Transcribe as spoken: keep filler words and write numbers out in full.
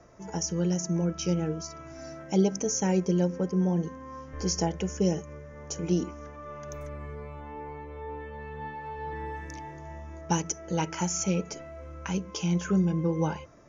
as well as more generous. I left aside the love for the money to start to feel, to live. But like I said, I can't remember why.